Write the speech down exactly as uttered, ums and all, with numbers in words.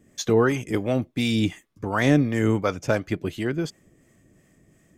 story. It won't be brand new by the time people hear this.